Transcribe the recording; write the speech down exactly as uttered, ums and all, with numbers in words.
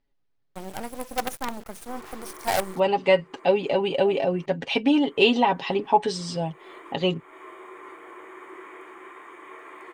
يعني انا كده كده بسمع ام كلثوم وبحب صوتها قوي. وانا بجد قوي قوي قوي قوي. طب بتحبي ايه لعبد الحليم حافظ اغاني؟